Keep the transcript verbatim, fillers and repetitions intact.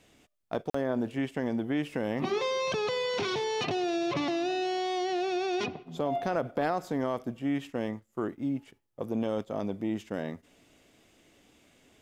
I play on the G string and the B string. So I'm kind of bouncing off the G string for each of the notes on the B string.